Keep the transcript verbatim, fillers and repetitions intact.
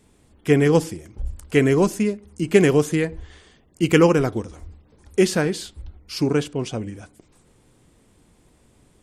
que negocie, que negocie y que negocie y que logre el acuerdo. Esa es su responsabilidad.